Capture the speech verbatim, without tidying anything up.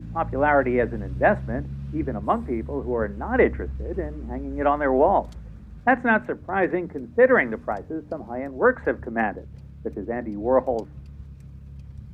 popularity as an investment, even among people who are not interested in hanging it on their walls. That's not surprising considering the prices some high-end works have commanded, such as Andy Warhol's